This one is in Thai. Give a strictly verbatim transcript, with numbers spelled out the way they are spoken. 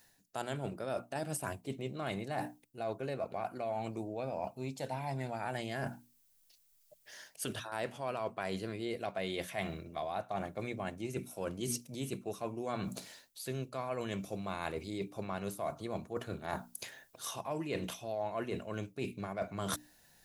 ตอนนั้นผมก็แบบได้ภาษาอังกฤษนิดหน่อยนี่แหละเราก็เลยแบบว่าลองดูว่าแบบว่าเอ้ยจะได้ไหมวะอะไรเงี้ยสุดท้ายพอเราไปใช่ไหมพี่เราไปแข่งแบบว่าตอนนั้นก็มีประมาณยี่สิบคนยี่สิบยี่สิบผู้เข้าร่วมซึ่งก็โรงเรียนพรหมาเลยพี่พรหมานุสรณ์ที่ผมพูดถึงอ่ะเขาเอาเหรียญทองเอาเหรียญโอลิมปิกมาแบบมา